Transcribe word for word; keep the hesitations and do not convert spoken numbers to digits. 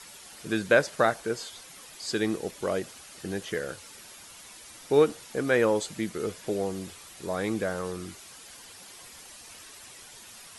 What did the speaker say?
It is best practiced sitting upright in a chair, but it may also be performed lying down